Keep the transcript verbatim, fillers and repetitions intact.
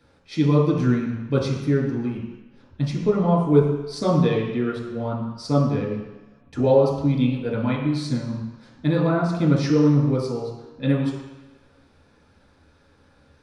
She loved the dream, but she feared the leap, and she put him off with, "Someday, dearest one, someday," to all his pleading that it might be soon, and at last came a shrilling of whistles, and it was